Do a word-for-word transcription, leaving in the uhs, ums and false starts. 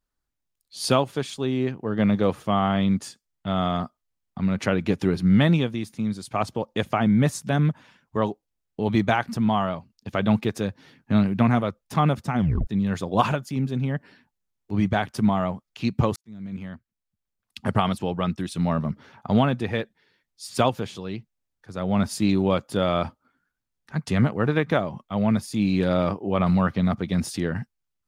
Selfishly, we're going to go find, uh, I'm going to try to get through as many of these teams as possible. If I miss them, we'll, we'll be back tomorrow. If I don't get to, you know, don't have a ton of time, then there's a lot of teams in here. We'll be back tomorrow. Keep posting them in here. I promise we'll run through some more of them. I wanted to hit selfishly because I want to see what, uh, God damn it, where did it go? I want to see uh, what I'm working up against here.